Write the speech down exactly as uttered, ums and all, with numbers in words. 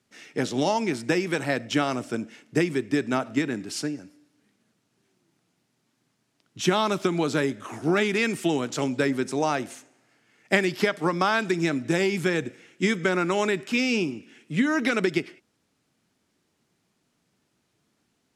As long as David had Jonathan, David did not get into sin. Jonathan was a great influence on David's life. And he kept reminding him, David, you've been anointed king. You're going to be king.